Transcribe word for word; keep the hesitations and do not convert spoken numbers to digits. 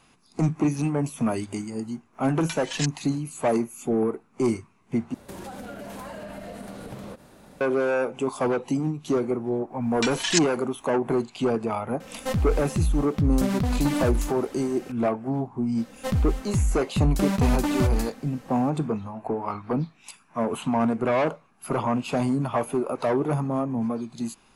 Imprisonment सुनाई गई है जी under section three five four ए पीपी। जो खवातीन की अगर वो मॉडेस्टी है अगर उसका आउटरीच किया जा रहा है तो ऐसी सूरत में थ्री फाइव फोर ए लागू हुई। तो इस सेक्शन के तहत जो है इन पांच बंदों को गलबन उस्मान इब्रार, फरहान शाहीन, हाफिज अताउर रहमान, मोहम्मद इदरीस